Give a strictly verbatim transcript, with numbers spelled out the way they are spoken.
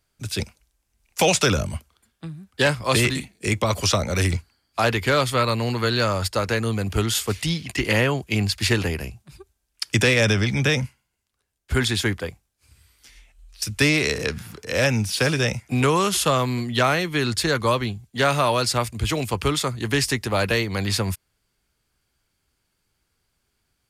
ting. Forestiller jeg mig. Mm-hmm. Ja, også det er fordi... ikke bare croissanter det hele. Ej, det kan også være, at der er nogen, der vælger at starte dagen ud med en pølse, fordi det er jo en speciel dag i dag. I dag er det hvilken dag? Pølse i svøbdag. Så det er en særlig dag? Noget, som jeg vil til at gå op i. Jeg har jo altid haft en passion for pølser. Jeg vidste ikke, det var i dag, men ligesom...